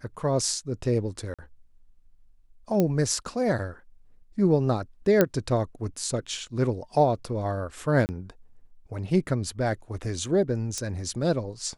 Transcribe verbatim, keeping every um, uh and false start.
across the table to her. "Oh, Miss Clare, you will not dare to talk with such little awe to our friend when he comes back with his ribbons and his medals."